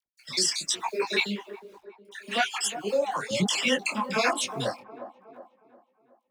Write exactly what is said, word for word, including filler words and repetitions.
It's a war. You can't come back from that.